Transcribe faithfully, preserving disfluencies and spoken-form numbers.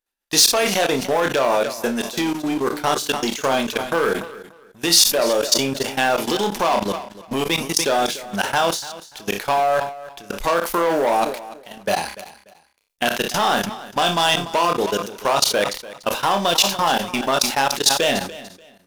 Despite having more dogs than the two we were constantly trying to herd, this fellow seemed to have little problem moving his dogs from the house to the car to the park for a walk and back. At the time, my mind boggled at the prospect of how much time he must have to spend